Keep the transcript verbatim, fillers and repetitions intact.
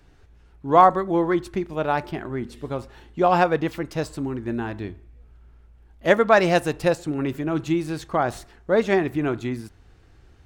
Robert will reach people that I can't reach because y'all have a different testimony than I do. Everybody has a testimony. If you know Jesus Christ, raise your hand if you know Jesus.